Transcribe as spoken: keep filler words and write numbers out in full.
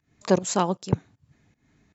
русалки